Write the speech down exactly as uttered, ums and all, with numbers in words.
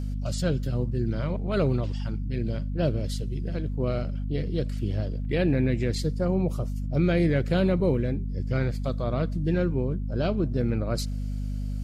غسلته بالماء ولو نضحا بالماء لا بأس بذلك ويكفي هذا، لأن نجاسته مخففة. أما إذا كان بولا، إذا كانت قطرات من البول فلا بد من غسل.